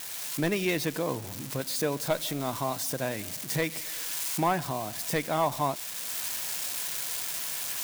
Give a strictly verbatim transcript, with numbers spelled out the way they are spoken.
many years ago, but still touching our hearts today. Take my heart, take our heart.